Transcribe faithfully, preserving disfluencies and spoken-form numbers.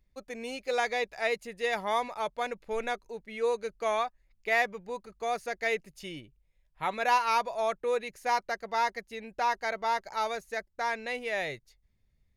बहुत नीक लगैत अछि जे हम अपन फोनक उपयोग कऽ कैब बुक कऽ सकैत छी। हमरा आब ऑटो रिक्शा तकबाक चिन्ता करबाक आवश्यकता नहि अछि।